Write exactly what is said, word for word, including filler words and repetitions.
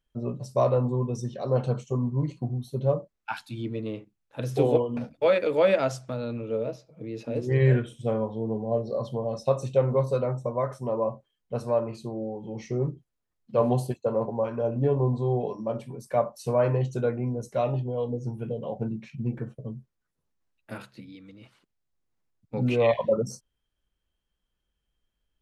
Also das war dann so, dass ich anderthalb Stunden durchgehustet habe. Ach du Jemine. Hattest du Und Reu- Reuasthma dann oder was? Oder wie es heißt? nee, das ist einfach so normales Asthma. Es hat sich dann Gott sei Dank verwachsen, aber das war nicht so, so schön. Da musste ich dann auch immer inhalieren und so. Und manchmal, es gab zwei Nächte, da ging das gar nicht mehr und da sind wir dann auch in die Klinik gefahren. Ach du Jemine. Okay. Ja, aber das,